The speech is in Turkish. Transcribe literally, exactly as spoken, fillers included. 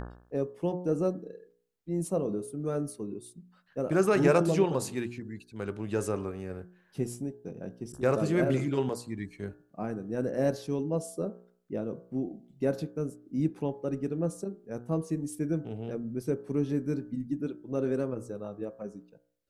e, prompt yazan bir insan oluyorsun, mühendis oluyorsun. Yani Biraz daha bunu yaratıcı kullanmak olması gerekiyor büyük ihtimalle bu yazarların yani. kesinlikle, yani kesinlikle abi. Yaratıcı ve Eğer bilgili olması gerekiyor. aynen yani eğer şey olmazsa, yani bu gerçekten iyi promptlara girmezsen, yani tam senin istediğin, Hı hı. yani mesela projedir, bilgidir, bunları veremez yani abi yapay zeka.